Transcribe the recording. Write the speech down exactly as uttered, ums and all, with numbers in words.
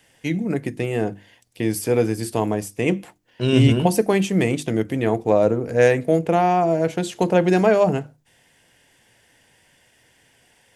antigo, né, que tenha, que as elas existam há mais tempo, e, Uhum. consequentemente, na minha opinião, claro, é encontrar, a chance de encontrar vida é maior, né?